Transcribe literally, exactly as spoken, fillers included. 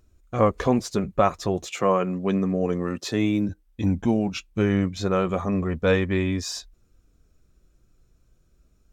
Our constant battle to try and win the morning routine, engorged boobs and over-hungry babies.